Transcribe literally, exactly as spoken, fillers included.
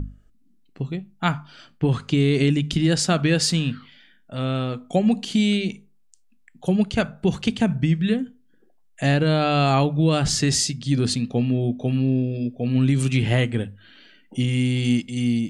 Por quê? Ah, porque ele queria saber, assim, uh, como que... Como que a, por que que a Bíblia era algo a ser seguido, assim, como, como, como um livro de regra. E,